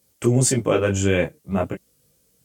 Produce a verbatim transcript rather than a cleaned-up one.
tu musím povedať, že napríklad